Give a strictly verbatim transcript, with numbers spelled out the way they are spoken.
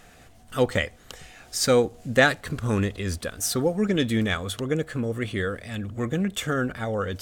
Okay, so that component is done. So what we're going to do now is we're going to come over here and we're going to turn our